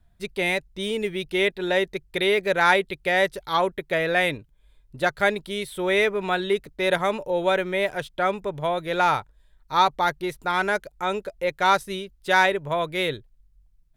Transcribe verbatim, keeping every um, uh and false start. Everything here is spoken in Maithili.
केँ तीन विकेट लैत क्रेग राइट कैच आउट कयलनि, जखनकि शोएब मलिक तेरहम ओवरमे स्टम्प भऽ गेलाह आ पाकिस्तानक अङ्क एकासी, चारि भऽ गेल।